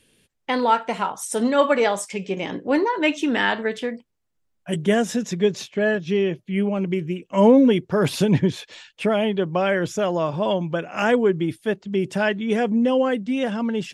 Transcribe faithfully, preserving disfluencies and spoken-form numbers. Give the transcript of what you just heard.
and lock the house so nobody else could get in. Wouldn't that make you mad, Richard? I guess it's a good strategy if you want to be the only person who's trying to buy or sell a home, but I would be fit to be tied. You have no idea how many